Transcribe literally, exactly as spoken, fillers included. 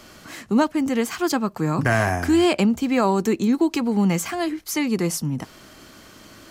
음악 팬들을 사로잡았고요. 네. 그해 엠티비 어워드 일곱 개 부문에 상을 휩쓸기도 했습니다.